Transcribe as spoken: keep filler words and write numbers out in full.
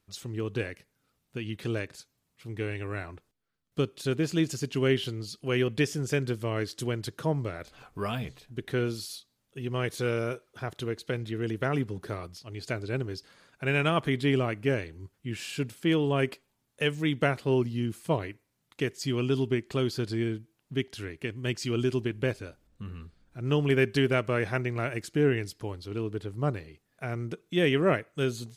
from your deck that you collect from going around. But uh, this leads to situations where you're disincentivized to enter combat. Right. Because you might uh, have to expend your really valuable cards on your standard enemies. And in an R P G-like game, you should feel like every battle you fight gets you a little bit closer to victory. It makes you a little bit better. Mm-hmm. And normally they do that by handing like experience points or a little bit of money. And yeah, you're right. There's